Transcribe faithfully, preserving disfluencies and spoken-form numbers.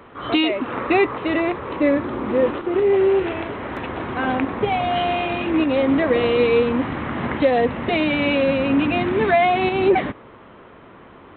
Okay. Do, do, do, do, do, do, do. I'm singing in the rain, just singing in the rain.